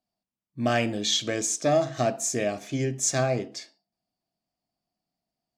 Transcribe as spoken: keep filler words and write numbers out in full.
Meine Schwester hat sehr viel Zeit.